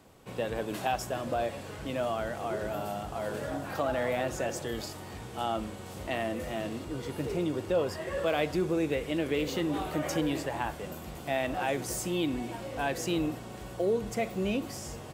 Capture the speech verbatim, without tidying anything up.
that have been passed down by, you know, our our, uh, our culinary ancestors, um, and and we should continue with those. But I do believe that innovation continues to happen, and I've seen I've seen old techniques